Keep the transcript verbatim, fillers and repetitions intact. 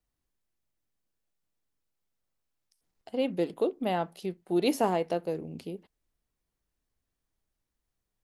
अरे बिल्कुल, मैं आपकी पूरी सहायता करूंगी।